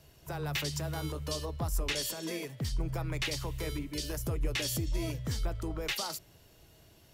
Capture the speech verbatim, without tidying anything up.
Hasta la fecha dando todo pa' sobresalir. Nunca me quejo que vivir de esto yo decidí. La tuve fácil.